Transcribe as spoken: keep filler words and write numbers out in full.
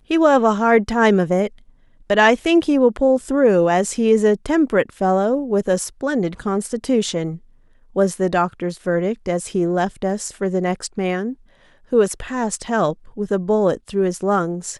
He will have a hard time of it, but I think he will pull through, as he is a temperate fellow with a splendid constitution," was the doctor's verdict as he left us for the next man, who was past help with a bullet through his lungs.